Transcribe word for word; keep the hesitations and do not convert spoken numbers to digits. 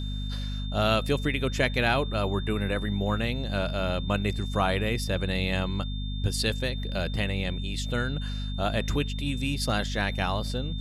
Uh, feel free to go check it out. Uh, we're doing it every morning, uh, uh, Monday through Friday, seven a.m. Pacific, uh, ten a.m. Eastern, uh, at Twitch T V slash Jack Allison.